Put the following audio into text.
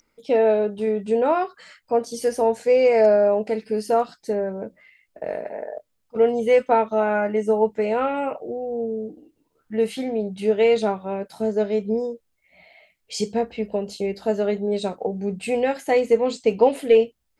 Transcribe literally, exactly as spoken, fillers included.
euh, du, du Nord, quand ils se sont fait euh, en quelque sorte euh, euh, colonisés par euh, les Européens, où le film il durait genre euh, trois heures et demie. J'ai pas pu continuer trois heures et demie, genre au bout d'une heure, ça y est, c'est bon, j'étais gonflée.